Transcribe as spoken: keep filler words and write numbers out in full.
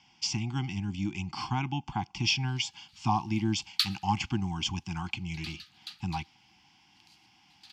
Sangram interview incredible practitioners, thought leaders, and entrepreneurs within our community. And like